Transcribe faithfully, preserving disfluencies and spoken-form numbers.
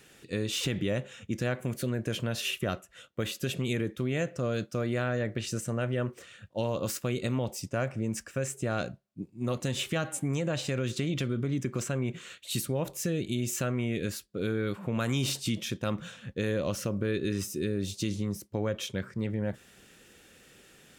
y, siebie i to jak funkcjonuje też nasz świat, bo jeśli coś mnie irytuje, to, to ja jakby się zastanawiam o, o swojej emocji, tak, więc kwestia, no ten świat nie da się rozdzielić, żeby byli tylko sami ścisłowcy i sami y, humaniści, czy tam y, osoby z, y, z dziedzin społecznych, nie wiem jak